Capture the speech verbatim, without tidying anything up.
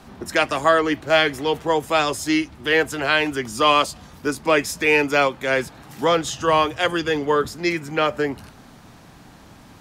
It's got the Harley pegs, low profile seat, Vance and Hines exhaust. This bike stands out, guys. Runs strong, everything works, needs nothing.